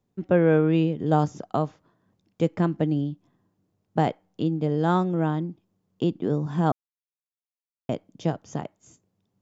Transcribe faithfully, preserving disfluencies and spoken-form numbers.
temporary loss of the company, but in the long run it will help at job sites.